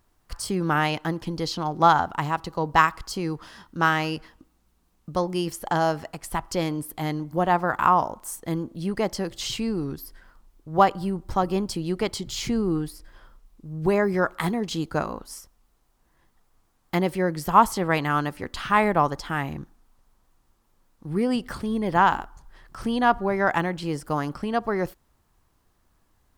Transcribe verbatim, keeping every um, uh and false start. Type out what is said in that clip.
to my unconditional love. I have to go back to my beliefs of acceptance and whatever else. And you get to choose what you plug into. You get to choose where your energy goes. And if you're exhausted right now and if you're tired all the time, really clean it up. Clean up where your energy is going. Clean up where your